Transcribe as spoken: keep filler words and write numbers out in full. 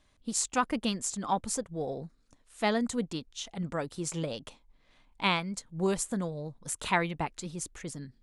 He struck against an opposite wall, fell into a ditch and broke his leg, and, worse than all, was carried back to his prison.